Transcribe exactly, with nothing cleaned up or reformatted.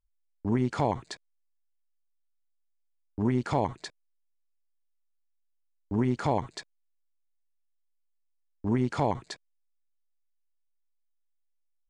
record, record, record, record.